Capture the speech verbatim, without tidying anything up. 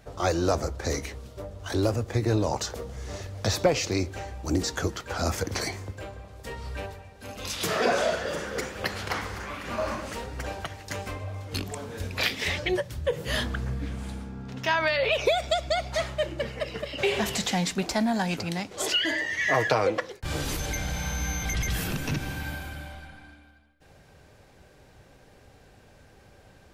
I love a pig. I love a pig a lot, especially when it's cooked perfectly. Gary! I have to change my tenor lady next. Oh, don't.